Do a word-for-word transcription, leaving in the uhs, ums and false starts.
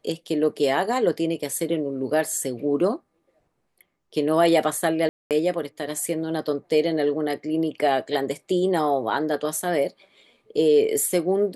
es que lo que haga lo tiene que hacer en un lugar seguro, que no vaya a pasarle a ella por estar haciendo una tontera en alguna clínica clandestina o anda tú a saber. Eh, segundo,